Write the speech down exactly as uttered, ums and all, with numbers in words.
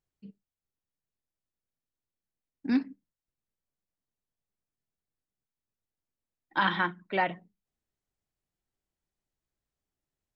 Mm, ajá, claro.